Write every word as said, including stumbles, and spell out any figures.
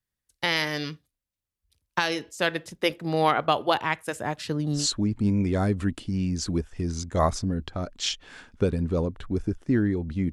And I started to think more about what access actually means. Sweeping the ivory keys with his gossamer touch that enveloped with ethereal beauty.